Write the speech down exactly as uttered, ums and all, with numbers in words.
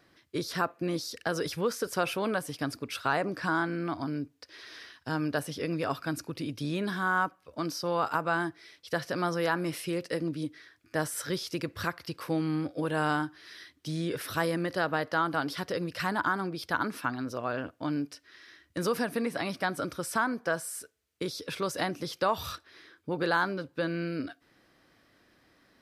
Ich habe nicht, also ich wusste zwar schon, dass ich ganz gut schreiben kann und ähm, dass ich irgendwie auch ganz gute Ideen habe und so, aber ich dachte immer so, ja, mir fehlt irgendwie das richtige Praktikum oder die freie Mitarbeit da und da. Und ich hatte irgendwie keine Ahnung, wie ich da anfangen soll. Und insofern finde ich es eigentlich ganz interessant, dass ich schlussendlich doch wo gelandet bin,